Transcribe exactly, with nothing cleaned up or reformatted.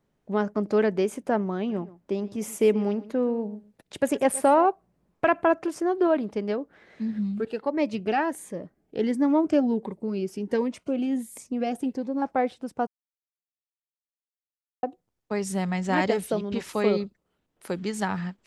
Uma cantora desse tamanho tem que ser muito. Tipo assim, é só pra patrocinador, entendeu? Uhum. Porque como é de graça, eles não vão ter lucro com isso. Então, tipo, eles investem tudo na parte dos patrocínios. Pois é, mas a Não é área pensando V I P no fã. foi, foi bizarra.